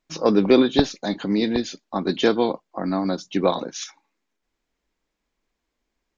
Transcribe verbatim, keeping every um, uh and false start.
of the villages and communities on the Jebel are known as Jubalis.